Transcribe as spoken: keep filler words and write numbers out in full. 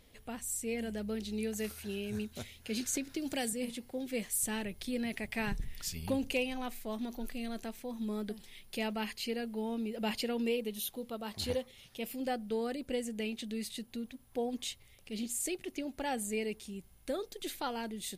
parceira da Band News F M, que a gente sempre tem um prazer de conversar aqui, né, Cacá? Sim. Com quem ela forma, com quem ela está formando, que é a Bartira Gomes, a Bartira Almeida, desculpa, a Bartira, que é fundadora e presidente do Instituto Ponte, que a gente sempre tem um prazer aqui, tanto de falar do Instituto